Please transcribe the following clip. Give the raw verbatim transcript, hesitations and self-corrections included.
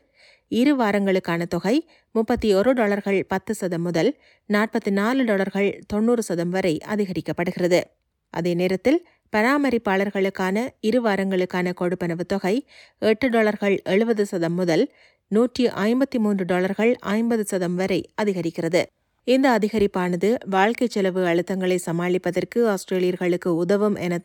இரு வாரங்களுக்கான தொகை முப்பத்தி ஒரு டாலர்கள் பத்து சதம் முதல் நாற்பத்தி நாலு டாலர்கள் தொண்ணூறு சதம் வரை அதிகரிக்கப்படுகிறது. அதே நேரத்தில் பராமரிப்பாளர்களுக்கான இரு வாரங்களுக்கான கொடுப்பனவு தொகை எட்டு டாலர்கள் எழுபது சதம் முதல் நூற்றி ஐம்பத்தி மூன்று டாலர்கள் ஐம்பது சதம் வரை அதிகரிக்கிறது. இந்த அதிகரிப்பானது வாழ்க்கை செலவு அழுத்தங்களை சமாளிப்பதற்கு ஆஸ்திரேலியர்களுக்கு உதவும் என